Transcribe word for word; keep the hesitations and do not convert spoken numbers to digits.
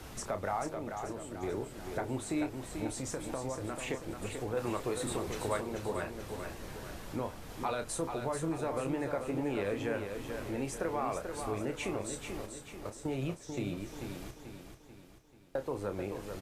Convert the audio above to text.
Dneska brání přenosu viru, tak musí, musí se vztahovat na všechny, bez pohledu na to, jestli jsou očkovaní nebo ne. No, ale co považuji za velmi negativní je, že ministr Válek svoji nečinnost vlastně jící této zemi